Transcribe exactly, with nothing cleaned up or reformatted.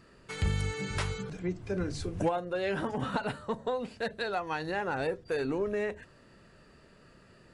Cuando llegamos a las once de la mañana de este lunes,